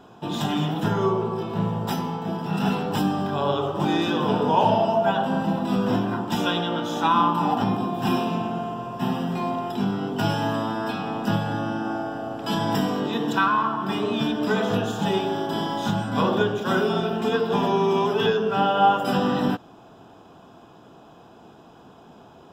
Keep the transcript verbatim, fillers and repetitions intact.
See through, 'cause we're all night singing a song. You taught me precious secrets of the truth withholding nothing.